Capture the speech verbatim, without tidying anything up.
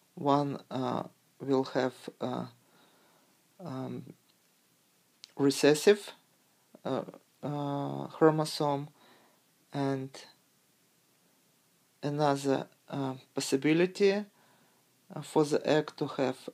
one uh, will have uh, um, recessive uh, uh, chromosome, and another uh, possibility uh, for the egg to have